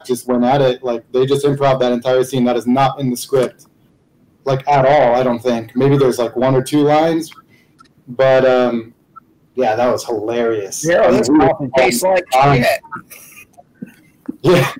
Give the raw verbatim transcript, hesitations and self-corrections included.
just went at it. Like, they just improv that entire scene that is not in the script, like, at all, I don't think. Maybe there's, like, one or two lines, but, um, yeah, that was hilarious. Yeah, that's awesome. Tastes like shit. Yeah.